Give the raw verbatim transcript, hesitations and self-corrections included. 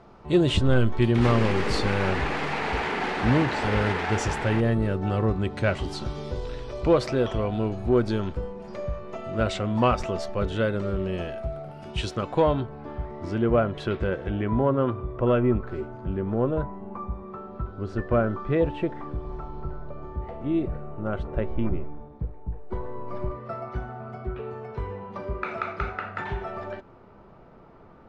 И начинаем перемалывать э, нут э, до состояния однородной кашицы. После этого мы вводим наше масло с поджаренными чесноком, заливаем все это лимоном, половинкой лимона, высыпаем перчик и наш тахини.